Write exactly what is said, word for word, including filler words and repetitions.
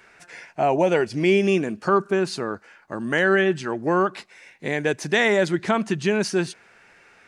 uh, whether it's meaning and purpose or, or marriage or work. And uh, today, as we come to Genesis